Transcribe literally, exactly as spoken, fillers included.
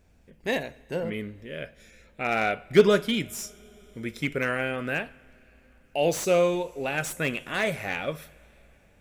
Yeah. Duh. I mean, yeah. Uh, Good Luck Eats. We'll be keeping our eye on that. Also, last thing I have,